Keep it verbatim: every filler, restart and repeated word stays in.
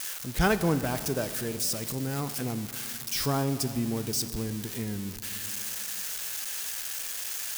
I'm kind of going back to that creative cycle now, and I'm trying to be more disciplined in